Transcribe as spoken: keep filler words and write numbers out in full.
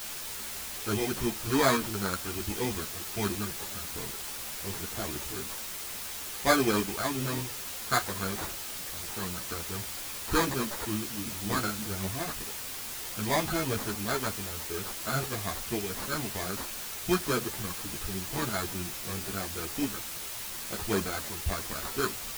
So he would take three hours in the marathon would be over in forty minutes of fast forward. Over the power of words. By the way, the alderman sacrifice, I'm throwing myself in, turns out to be Marta General Hospital. And long-time listeners might recognize this as the hospital where Semmelweis first led the connection between Kornhausen and General Fever. That's way back from podcast thirty.